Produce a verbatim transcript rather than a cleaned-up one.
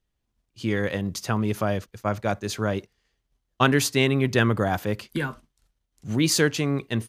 here and tell me if I've, if I've got this right. Understanding your demographic. Yeah. Researching and